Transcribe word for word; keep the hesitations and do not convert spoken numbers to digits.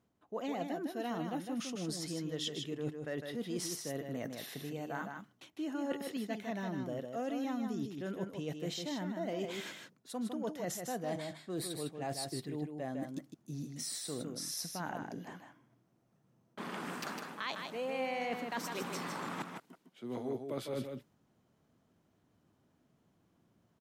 Och även för andra funktionshindersgrupper, turister med flera. Vi hör Frida Kalander, Örjan Wiklund och Peter Tjernberg som då testade busshållplatsutropen i Sundsvall. Nej, det är förkastligt. Så vi hoppas att